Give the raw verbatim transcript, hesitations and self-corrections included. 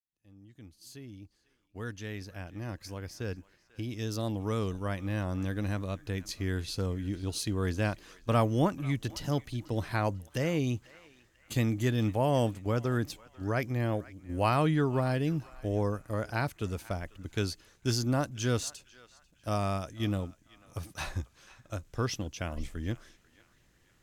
And you can see where Jay's at now, because like I said, he is on the road right now, and they're going to have updates here, so you, you'll see where he's at. But I want you to tell people how they can get involved, whether it's right now while you're riding or, or after the fact, because this is not just, uh, you know, a, a personal challenge for you.